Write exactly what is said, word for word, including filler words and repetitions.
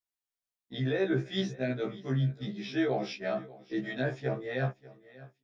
Il est le fils d'un homme politique géorgien et d'une infirmière.